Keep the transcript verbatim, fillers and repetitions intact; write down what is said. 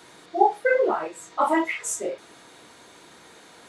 What thrill lights are fantastic.